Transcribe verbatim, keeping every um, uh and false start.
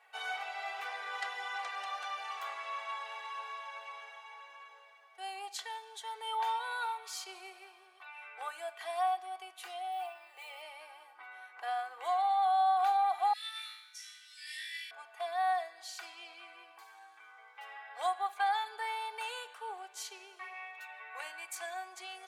对于沉重的往昔，我有太多的眷恋，但我不叹息。我不反对你哭泣，为你曾经